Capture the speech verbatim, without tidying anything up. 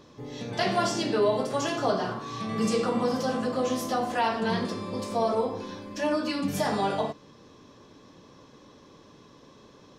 Tak właśnie było w utworze Coda, gdzie kompozytor wykorzystał fragment utworu Preludium C-moll